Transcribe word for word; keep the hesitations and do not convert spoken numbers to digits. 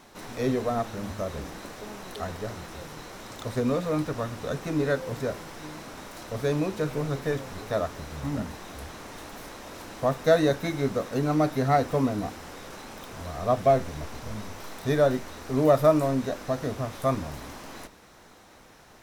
ellos van a preguntar allá. O sea, no es solamente para... Hay que mirar, o sea, o sea, hay muchas cosas que explicar aquí. Para que aquí, hay nada más que hay, comen a las barcas. Mira, lugar sano, para que sano.